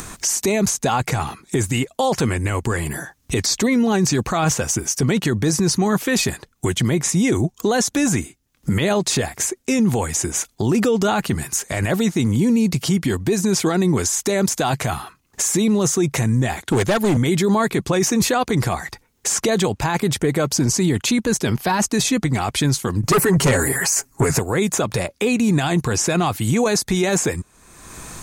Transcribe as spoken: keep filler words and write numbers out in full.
Stamps dot com is the ultimate no-brainer. It streamlines your processes to make your business more efficient, which makes you less busy. Mail checks, invoices, legal documents, and everything you need to keep your business running with Stamps dot com. Seamlessly connect with every major marketplace and shopping cart. Schedule package pickups and see your cheapest and fastest shipping options from different carriers with rates up to eighty-nine percent off U S P S and